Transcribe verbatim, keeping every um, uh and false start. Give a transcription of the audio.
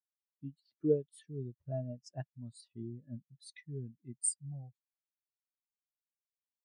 It spread through the planet's atmosphere and obscured its moth.